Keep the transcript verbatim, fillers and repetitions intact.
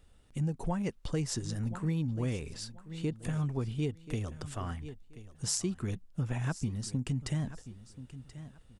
In the quiet places and the green ways, he had found what he had failed to find, the secret of happiness and content.